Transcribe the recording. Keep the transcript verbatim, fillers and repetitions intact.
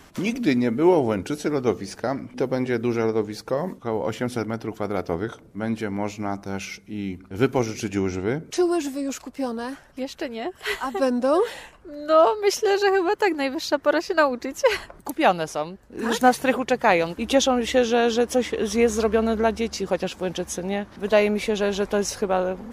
Nigdy nie było w Łęczycy lodowiska. To będzie duże lodowisko, około osiemset metrów kwadratowych. Będzie można też i wypożyczyć łyżwy. Czy łyżwy już kupione? Jeszcze nie. A będą? No, myślę, że chyba tak. Najwyższa pora się nauczyć. Kupione są. Tak? Już na strychu czekają. I cieszą się, że, że coś jest zrobione dla dzieci, chociaż w Łęczycy nie. Wydaje mi się, że, że to jest chyba